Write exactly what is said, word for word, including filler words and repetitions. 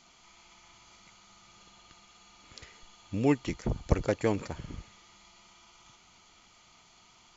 мультик про котенка